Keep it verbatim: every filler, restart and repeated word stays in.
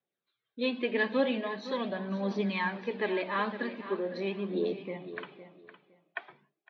Gli integratori non sono dannosi neanche per le altre tipologie di diete.